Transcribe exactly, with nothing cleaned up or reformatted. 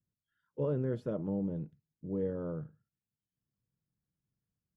Well, and there's that moment where